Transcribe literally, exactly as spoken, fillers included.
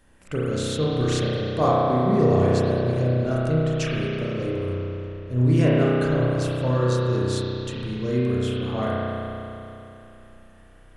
After a sober second thought, we realized that we had nothing to trade but labor, and we had not come as far as this to be laborers for hire.